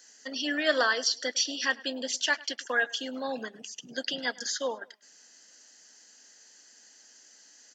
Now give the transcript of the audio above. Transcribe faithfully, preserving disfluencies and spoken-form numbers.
and he realized that he had been distracted for a few moments looking at the sword.